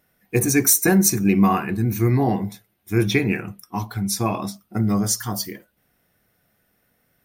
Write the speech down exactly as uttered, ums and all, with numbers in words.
It is extensively mined in Vermont, Virginia, Arkansas, and Nova Scotia.